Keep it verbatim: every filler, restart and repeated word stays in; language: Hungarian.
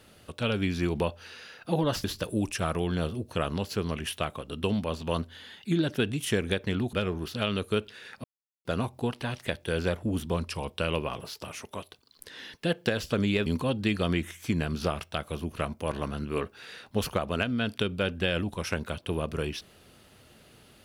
a televízióba, ahol azt kezdte ócsárolni az ukrán nacionalistákat a Donbassban, illetve dicsérgetni Lukasenko belorusz elnököt, amelyben akkor, tehát kétezer-húszban csalta el a választásokat. Tette ezt a mi jövünk addig, amíg ki nem zárták az ukrán parlamentből. Moszkvában nem ment többet, de Lukasenkát továbbra is